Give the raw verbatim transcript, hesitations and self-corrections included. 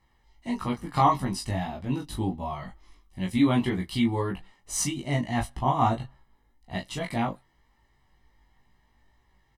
and click the Conference tab in the toolbar. And if you enter the keyword C N F Pod at checkout,